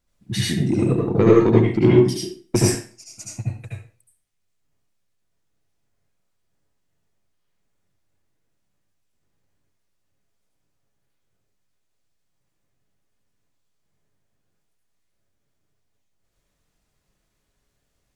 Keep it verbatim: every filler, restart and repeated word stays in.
O kadar komik duruyor ki.